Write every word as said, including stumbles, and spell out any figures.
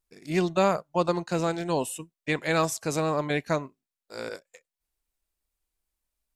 yılda bu adamın kazancı ne olsun? Diyelim en az kazanan Amerikan e,